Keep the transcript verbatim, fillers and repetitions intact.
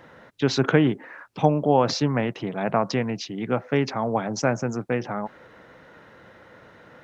就是可以通过新媒体来到建立起一个非常完善，甚至非常